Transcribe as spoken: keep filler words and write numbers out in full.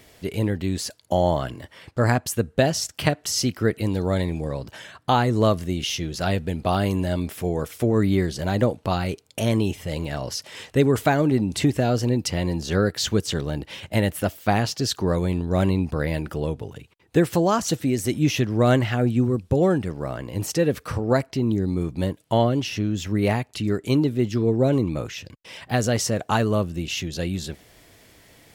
to introduce On, perhaps the best kept secret in the running world. I love these shoes. I have been buying them for four years and I don't buy anything else. They were founded in two thousand ten in Zurich, Switzerland, and it's the fastest growing running brand globally. Their philosophy is that you should run how you were born to run. Instead of correcting your movement, On shoes react to your individual running motion. As I said, I love these shoes. I use them